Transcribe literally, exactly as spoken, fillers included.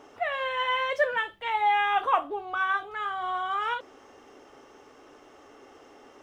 แกฉันรักแกขอบคุณมากนะ